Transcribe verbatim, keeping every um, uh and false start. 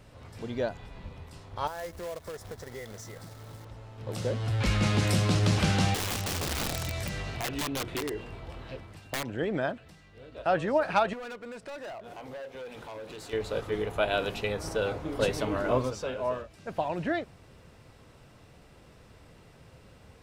What do you got? I threw out a first pitch of the game this year. Okay. How'd you end up here? Palm dream, man. How'd you how'd you end up in this dugout? I'm graduating college this year, so I figured if I have a chance to play somewhere else. I was gonna say, our following a dream.